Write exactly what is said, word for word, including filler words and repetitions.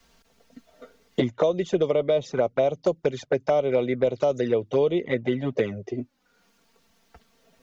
Il codice dovrebbe essere aperto per rispettare la libertà degli autori e degli utenti.